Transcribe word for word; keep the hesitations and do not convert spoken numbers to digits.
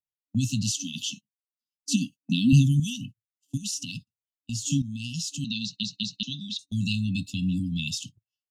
with a distraction. So now we have our model. First step is to master those issues, or they will become your master.